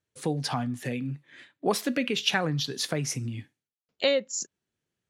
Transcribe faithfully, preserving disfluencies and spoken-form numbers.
full-time thing. What's the biggest challenge that's facing you? It's